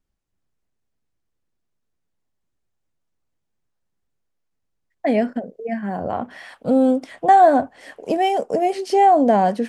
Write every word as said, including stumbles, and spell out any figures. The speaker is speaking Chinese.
那也很厉害了。嗯，那因为因为是这样的，就是